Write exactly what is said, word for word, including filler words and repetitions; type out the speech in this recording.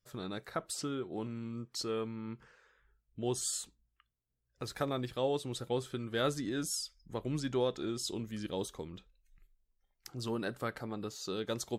von einer Kapsel und ähm, muss, also kann da nicht raus, muss herausfinden, wer sie ist, warum sie dort ist und wie sie rauskommt. So in etwa kann man das äh, ganz grob